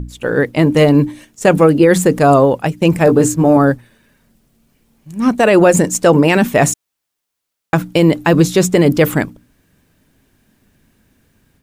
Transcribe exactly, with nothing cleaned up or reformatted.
And then several years ago, I think I was more, not that I wasn't still manifesting, and I was just in a different